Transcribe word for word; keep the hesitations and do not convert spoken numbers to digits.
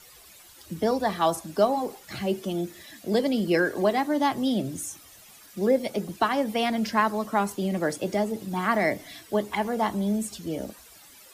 build a house, go hiking, live in a yurt, whatever that means. Live, buy a van and travel across the universe. It doesn't matter, whatever that means to you.